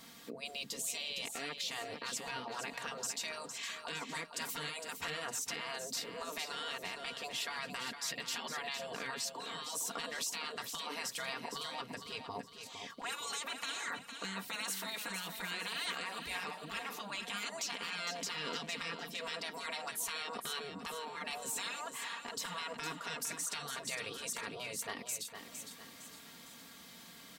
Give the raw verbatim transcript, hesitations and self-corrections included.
We need to see action as well when it comes to uh, rectifying the past and moving on and making sure that children in our schools understand the full history of all of the people. We will leave it there uh, for this Free For All Friday. I hope you have a wonderful weekend, and uh, I'll be back with you Monday morning with Sam on the Morning Zoom. Until then, Bob Kopsick's still on duty. He's got news next.